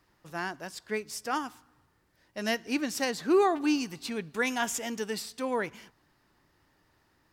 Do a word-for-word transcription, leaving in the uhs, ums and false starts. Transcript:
that. That's great stuff. And that even says, who are we that you would bring us into this story?